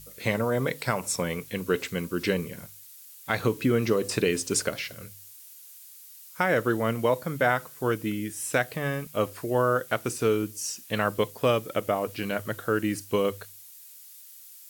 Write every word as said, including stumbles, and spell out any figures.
of Panoramic Counseling in Richmond, Virginia. I hope you enjoyed today's discussion. Hi everyone, welcome back for the second of four episodes in our book club about Jennette McCurdy's book,